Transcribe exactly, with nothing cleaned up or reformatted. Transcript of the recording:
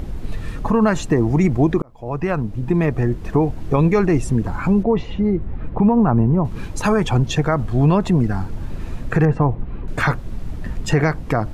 코로나 시대 우리 모두가 거대한 믿음의 벨트로 연결되어 있습니다. 한 곳이 구멍나면요, 사회 전체가 무너집니다. 그래서 각 제각각